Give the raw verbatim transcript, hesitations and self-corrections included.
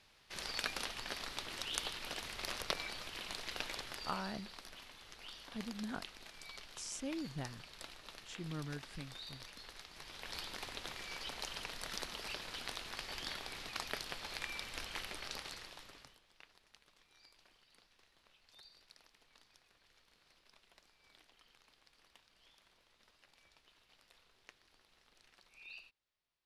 I... I did not say that, she murmured faintly.